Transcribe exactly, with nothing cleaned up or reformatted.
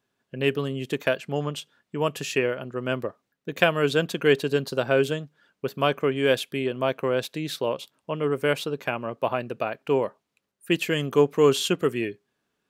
enabling you to catch moments you want to share and remember. The camera is integrated into the housing with micro U S B and micro S D slots on the reverse of the camera behind the back door. Featuring GoPro's SuperView,